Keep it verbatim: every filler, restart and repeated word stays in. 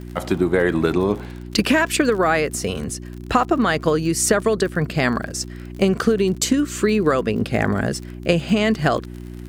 I have to do very little. To capture the riot scenes, Papa Michael used several different cameras, including two free-roaming cameras, a handheld,